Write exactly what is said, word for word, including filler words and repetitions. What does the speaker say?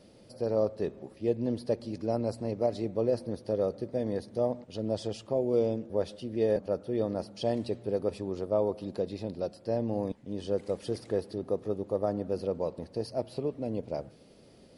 Stereotypów. Jednym z takich dla nas najbardziej bolesnym stereotypem jest to, że nasze szkoły właściwie pracują na sprzęcie, którego się używało kilkadziesiąt lat temu i że to wszystko jest tylko produkowanie bezrobotnych. To jest absolutna nieprawda.